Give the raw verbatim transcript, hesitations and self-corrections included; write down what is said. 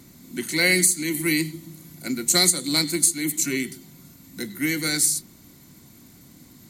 declaring slavery and the transatlantic slave trade the gravest